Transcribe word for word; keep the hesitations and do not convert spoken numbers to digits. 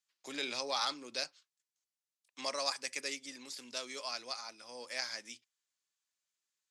كل اللي هو عامله ده مرة واحدة كده يجي الموسم ده ويقع الوقعة اللي هو وقعها دي.